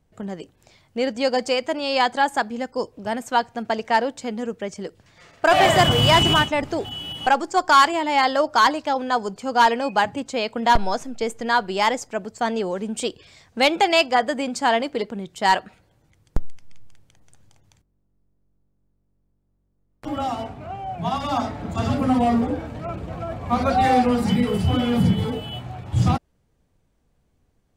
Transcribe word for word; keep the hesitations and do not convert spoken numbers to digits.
నిరుద్యోగ చైతన్య యాత్ర సభ్యులకు ఘన స్వాగతం పలికారు చెన్నూరు ప్రజలు. ప్రొఫెసర్ రియాజ్ మాట్లాడుతూ ప్రభుత్వ కార్యాలయాల్లో ఖాళీగా ఉన్న ఉద్యోగాలను భర్తీ చేయకుండా మోసం చేస్తున్న బీఆర్ఎస్ ప్రభుత్వాన్ని ఓడించి వెంటనే గద్దె దించాలని పిలుపునిచ్చారు.